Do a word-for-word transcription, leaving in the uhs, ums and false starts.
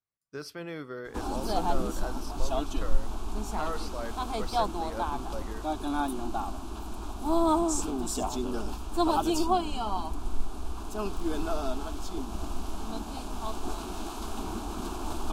This maneuver is also known as a smoker's turn, power slide, or simply a bootlegger. 大概跟他一样大吧。哦，四五十斤的。这么近会有？这样远了，哪里近？我们可以超过。